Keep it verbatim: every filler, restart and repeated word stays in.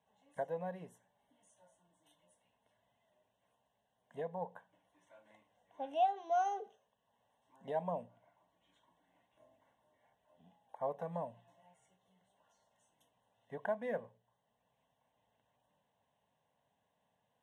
Cadê o nariz? E a boca? Cadê a mão? E a mão? A outra mão? E o cabelo?